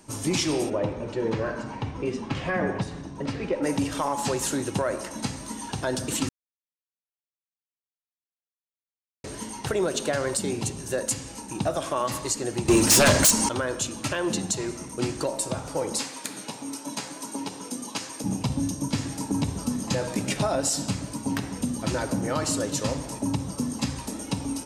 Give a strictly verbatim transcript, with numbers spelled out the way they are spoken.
visual way of doing that is count until you get maybe halfway through the break. And if you pretty much guaranteed that the other half is going to be the exact amount you counted to when you got to that point. Now, because I've now got my isolator on,